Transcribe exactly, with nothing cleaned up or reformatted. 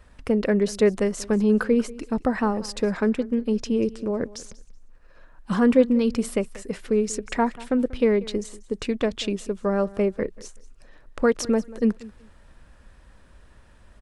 and understood this when he increased the upper house to one hundred eighty-eight lords. one hundred eighty-six if we subtract from the peerages the two duchies of royal favourites, Portsmouth and